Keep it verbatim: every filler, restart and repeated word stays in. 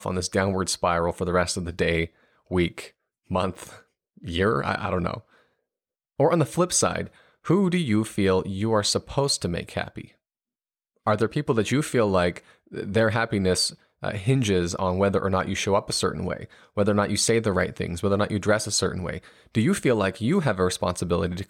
on this downward spiral for the rest of the day, week, month, year? I, I don't know. Or on the flip side, who do you feel you are supposed to make happy? Are there people that you feel like their happiness uh, hinges on whether or not you show up a certain way, whether or not you say the right things, whether or not you dress a certain way? Do you feel like you have a responsibility to